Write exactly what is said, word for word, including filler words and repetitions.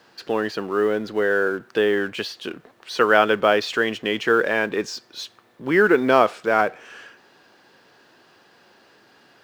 exploring some ruins where they're just surrounded by strange nature, and it's weird enough that